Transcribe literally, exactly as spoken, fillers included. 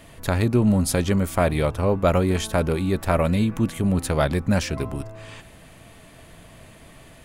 متحد و منسجم فریادها برایش تداعی ترانه‌ای بود که متولد نشده بود.